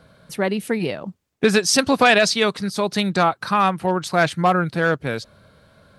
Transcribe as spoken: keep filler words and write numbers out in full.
It's ready for you. Visit simplified S E O consulting dot com forward slash modern therapist.